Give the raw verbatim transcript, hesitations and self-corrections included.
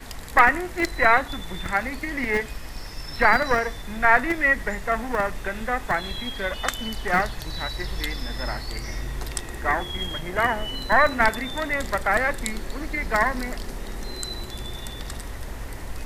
पानी की प्यास बुझाने के लिए जानवर नाली में बहता हुआ गंदा पानी पीकर अपनी प्यास बुझाते हुए नजर आते हैं। गांव की महिलाओं और नागरिकों ने बताया कि उनके गांव में